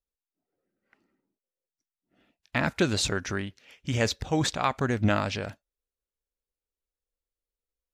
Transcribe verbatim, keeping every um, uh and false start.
After the surgery, he has post-operative nausea.